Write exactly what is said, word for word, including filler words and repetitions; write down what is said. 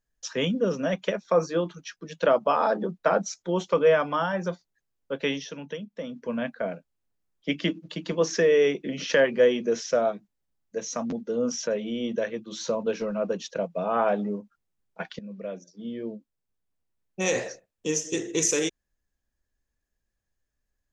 rendas, né, quer fazer outro tipo de trabalho, tá disposto a ganhar mais, só que a gente não tem tempo, né, cara? O que, que, que, que você enxerga aí dessa, dessa mudança aí, da redução da jornada de trabalho aqui no Brasil? É, esse, esse aí